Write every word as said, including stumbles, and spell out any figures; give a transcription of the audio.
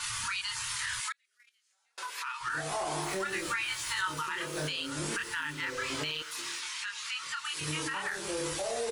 We're the greatest in a lot of things, but not everything. So things that we can do better.